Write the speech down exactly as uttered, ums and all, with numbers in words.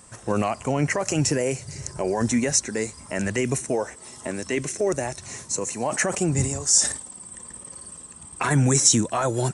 We're not going trucking today. I warned you yesterday and the day before and the day before that. So if you want trucking videos, I'm with you. I want